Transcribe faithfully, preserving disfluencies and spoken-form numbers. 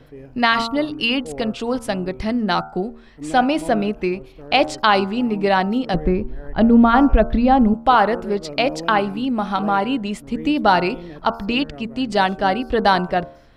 National AIDS control ਸੰਗਠਨ NACO ਸਮੇਂ ਸਮੇਂ ਤੇ ਐਚ ਆਈ ਵੀ ਨਿਗਰਾਨੀ ਅਤੇ ਅਨੁਮਾਨ ਪ੍ਰਕਿਰਿਆ ਨੂੰ ਭਾਰਤ ਵਿੱਚ ਐਚ ਆਈ ਵੀ ਮਹਾਮਾਰੀ ਦੀ ਸਥਿਤੀ ਬਾਰੇ ਅਪਡੇਟ ਕੀਤੀ ਜਾਣਕਾਰੀ ਪ੍ਰਦਾਨ ਕਰਦਾ ਹੈ।